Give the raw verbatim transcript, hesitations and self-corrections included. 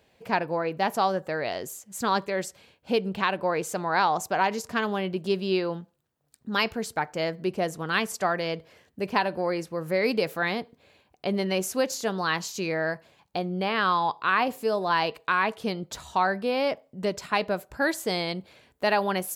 category. That's all that there is. It's not like there's hidden categories somewhere else, but I just kind of wanted to give you my perspective because when I started, the categories were very different. And then they switched them last year. And now I feel like I can target the type of person that I want to